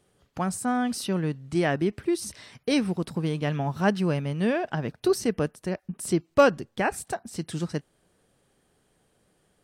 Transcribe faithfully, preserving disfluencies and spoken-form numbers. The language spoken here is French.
point cinq sur le D A B plus, et vous retrouvez également Radio M N E avec tous ces, pod- ces podcasts. C'est toujours cette